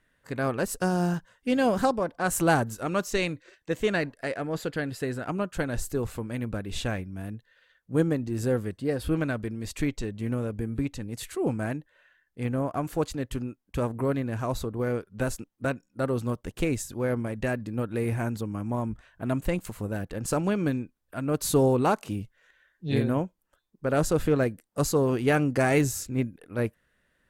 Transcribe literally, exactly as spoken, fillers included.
Okay, now let's uh you know, how about us lads? I'm not saying the thing I, I I'm also trying to say is that I'm not trying to steal from anybody's shine, man. Women deserve it. Yes, women have been mistreated, you know, they've been beaten. It's true, man. You know, I'm fortunate to to have grown in a household where that's that that was not the case, where my dad did not lay hands on my mom, and I'm thankful for that. And some women are not so lucky, yeah. you know. But I also feel like also young guys need like